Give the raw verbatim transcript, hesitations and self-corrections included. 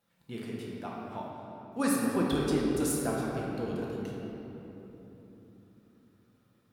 你也可以听到哈，为什么会推荐这四档卡片都有它的题？